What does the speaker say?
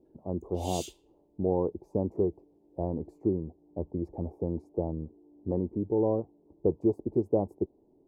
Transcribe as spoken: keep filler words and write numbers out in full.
I'm perhaps more eccentric and extreme at these kind of things than many people are. But just because that's the